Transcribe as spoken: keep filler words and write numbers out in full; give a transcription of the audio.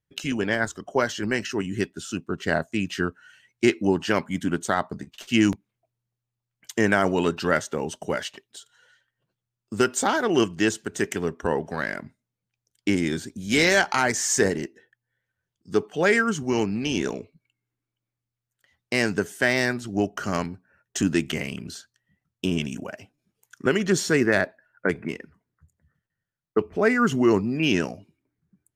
queue and ask a question, make sure you hit the super chat feature. It will jump you to the top of the queue, and I will address those questions. The title of this particular program is, Yeah, I Said It. The players will kneel and the fans will come to the games anyway. Let me just say that again. The players will kneel